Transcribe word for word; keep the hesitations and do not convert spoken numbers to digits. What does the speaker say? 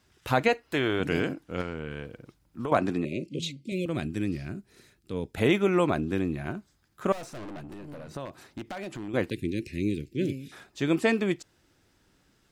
바게트를 네. 어, 로 만드느냐, 또 식빵으로 만드느냐, 또 베이글로 만드느냐, 크로아상으로 만드느냐에 따라서 이 빵의 종류가 일단 굉장히 다양해졌고요. 네. 지금 샌드위치